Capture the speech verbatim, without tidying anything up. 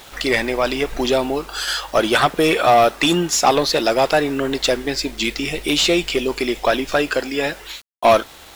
की रहने वाली है पूजा मोर, और यहाँ पे तीन सालों से लगातार इन्होंने चैंपियनशिप जीती है, एशियाई खेलों के लिए क्वालिफाई कर लिया है और